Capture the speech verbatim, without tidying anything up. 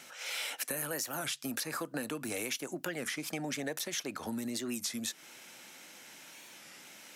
V téhle zvláštní přechodné době ještě úplně všichni muži nepřešli k hominizujícím